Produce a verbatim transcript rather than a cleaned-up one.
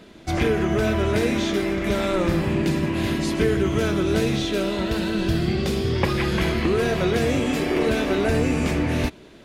Spirit of revelation, come. Spirit of revelation. Revelate, revelate.